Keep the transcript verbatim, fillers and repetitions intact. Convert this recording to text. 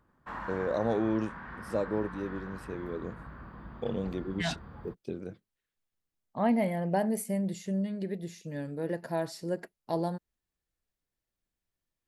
Ee, ama Uğur Zagor diye birini seviyordu. Onun gibi bir şey Ya, hissettirdi. aynen yani ben de senin düşündüğün gibi düşünüyorum. Böyle karşılık alam